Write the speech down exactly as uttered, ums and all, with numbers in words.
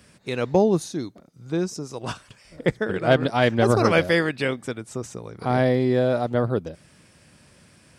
In a bowl of soup, this is a lot of hair. I've, I've never That's heard one of my that. favorite jokes, and it's so silly. I, uh, I've never heard that.